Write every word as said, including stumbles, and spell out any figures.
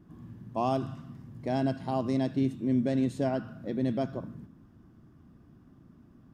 قال: كانت حاضنتي من بني سعد بن بكر